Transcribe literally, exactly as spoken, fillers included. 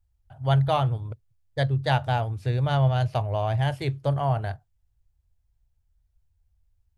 วันก่อนผมจตุจักรอะผมซื้อมาประมาณสองร้อยห้าสิบต้นอ่อนอ่ะ